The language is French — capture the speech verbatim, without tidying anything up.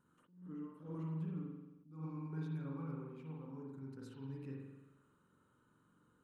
Je crois aujourd'hui, le- dans l'imaginaire, moi, la religion a vraiment une connotation négative.